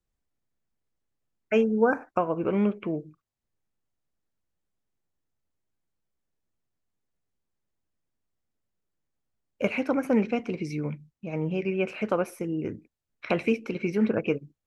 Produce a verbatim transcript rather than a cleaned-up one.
ايوه، اه بيبقى لونه طوب. الحيطه مثلا اللي فيها التلفزيون، يعني هي دي الحيطه بس اللي خلفيه التلفزيون تبقى كده.